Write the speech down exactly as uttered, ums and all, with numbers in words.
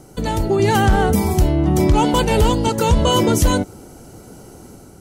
Nanguya, kombo nelonga kombo